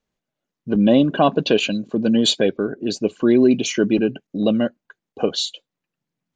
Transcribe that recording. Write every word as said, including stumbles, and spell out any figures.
The main competition for the newspaper is the freely distributed Limerick Post.